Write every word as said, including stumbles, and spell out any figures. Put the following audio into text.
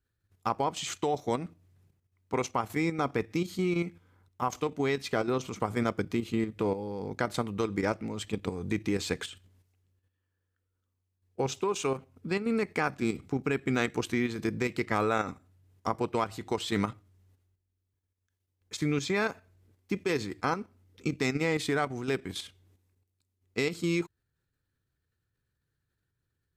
από άψη στόχων προσπαθεί να πετύχει αυτό που έτσι κι αλλιώς προσπαθεί να πετύχει το, κάτι σαν το Dolby Atmos και το ντι τι ες εξ. Ωστόσο, δεν είναι κάτι που πρέπει να υποστηρίζεται ντε και καλά από το αρχικό σήμα. Στην ουσία, τι παίζει? Αν η ταινία, η σειρά που βλέπεις έχει